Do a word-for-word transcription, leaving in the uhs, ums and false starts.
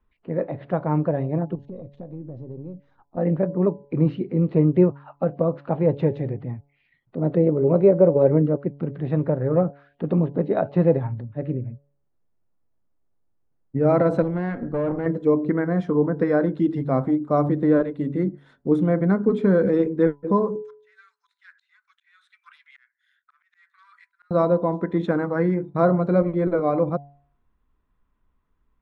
कि अगर एक्स्ट्रा काम कराएंगे ना तो उसके एक्स्ट्रा के भी पैसे देंगे. और इनफैक्ट वो लोग इंसेंटिव और पर्क्स काफी अच्छे अच्छे देते हैं. तो मैं तो ये बोलूंगा कि अगर गवर्नमेंट जॉब की प्रिपरेशन कर रहे हो ना तो तुम उस पर अच्छे से ध्यान दो, है कि नहीं भाई? यार असल में गवर्नमेंट जॉब की मैंने शुरू में तैयारी की थी, काफी काफी तैयारी की थी. उसमें भी ना कुछ ए, देखो ज्यादा कंपटीशन है भाई. हर मतलब ये लगा लो, हर